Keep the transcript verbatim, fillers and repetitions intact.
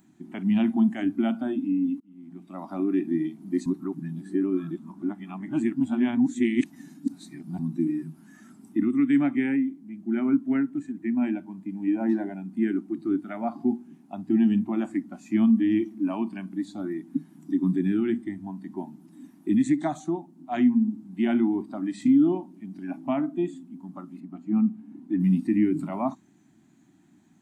Terminal Cuenca del Plata y, y los trabajadores de, de ese club financiero de Hospedaje Náutica. Ayer me salía a anunciar, ayer en Montevideo. El otro tema que hay vinculado al puerto es el tema de la continuidad y la garantía de los puestos de trabajo ante una eventual afectación de la otra empresa de, de contenedores que es Montecom. En ese caso hay un diálogo establecido entre las partes y con participación del Ministerio de Trabajo.